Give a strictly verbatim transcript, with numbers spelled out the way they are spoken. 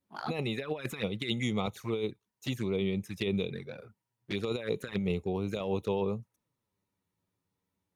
那你在外站有艳遇吗？除了机组人员之间的那个，比如说在在美国或者在欧洲？